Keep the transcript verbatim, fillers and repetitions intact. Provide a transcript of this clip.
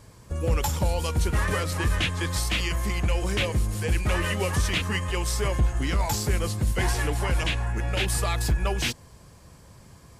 Wanna call up to the president just to see if he know help. Let him know you up shit creek yourself. We all sinners facing the winter with no socks and no sh